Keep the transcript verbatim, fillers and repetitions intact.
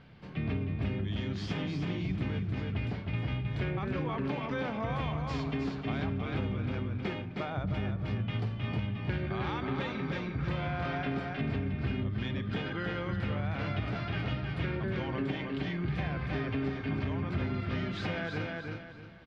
You see me with, I know I broke their hearts. I have never, never, bit by bit. I made them cry. Many poor girls cry. I'm gonna make you happy. I'm gonna make you sad.